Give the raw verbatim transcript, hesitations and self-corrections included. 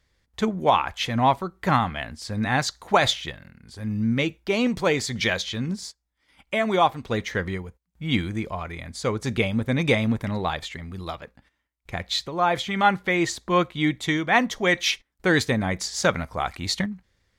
to watch and offer comments and ask questions and make gameplay suggestions. And we often play trivia with you, the audience. So it's a game within a game within a live stream. We love it. Catch the live stream on Facebook, YouTube, and Twitch Thursday nights, seven o'clock Eastern.